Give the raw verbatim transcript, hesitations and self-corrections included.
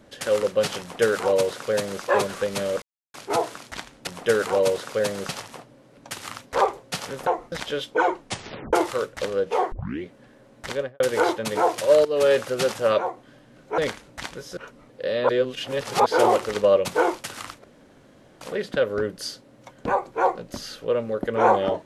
held a bunch of dirt while I was clearing this damn thing out. Dirt while I was clearing this. It's just part of a tree. We're gonna have it extending all the way to the top. I think this is, and it'll sniff somewhat to the bottom. At least have roots. That's what I'm working on now.